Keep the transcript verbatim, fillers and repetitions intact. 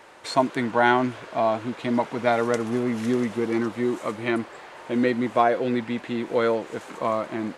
Something Brown, uh, who came up with that. I read a really, really good interview of him and made me buy only B P oil if, uh, and